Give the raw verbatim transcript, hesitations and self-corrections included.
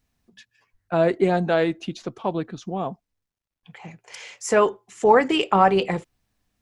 uh, and I teach the public as well. Okay. So for the audience,